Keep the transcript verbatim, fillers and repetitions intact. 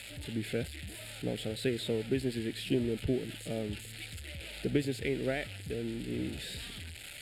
to be fair. You know what I'm trying to say? So business is extremely important. Um, if the business ain't right, then it's,